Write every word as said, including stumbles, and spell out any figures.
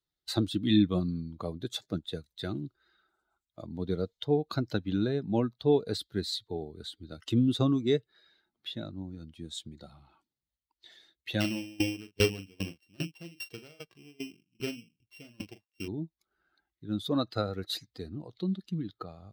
삼십일 번 가운데 첫 번째 악장 모데라토 칸타빌레 몰토 에스프레시보였습니다. 김선욱의 피아노 연주였습니다. 피아노를 배워본 적은 없지만 파이니스트가 그 이런 피아노 독주 이런 소나타를 칠 때는 어떤 느낌일까